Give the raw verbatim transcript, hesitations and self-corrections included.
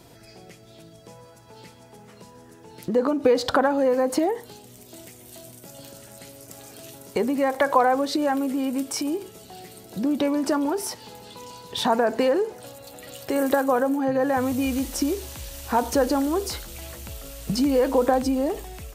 দেখুন পেস্ট করা হয়ে গেছে। এদিকে একটা কড়াই বসিয়ে আমি দিয়ে দিচ্ছি দুই টেবিল চামচ সাদা তেল। তেলটা গরম হয়ে গেলে আমি দিয়ে দিচ্ছি হাফ চা চামচ জিরে, গোটা জিরে।